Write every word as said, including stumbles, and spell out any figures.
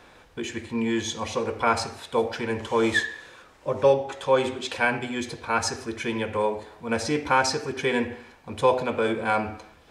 which we can use, or sort of passive dog training toys, or dog toys which can be used to passively train your dog. When I say passively training, I'm talking about um,